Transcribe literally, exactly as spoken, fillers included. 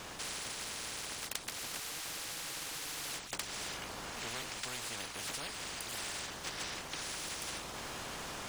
We won't break in it this time.